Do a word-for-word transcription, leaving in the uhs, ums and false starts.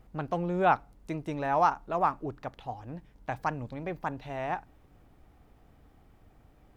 มันต้องเลือกจริงๆแล้วอะระหว่างอุดกับถอนแต่ฟันหนูตรงนี้เป็นฟันแท้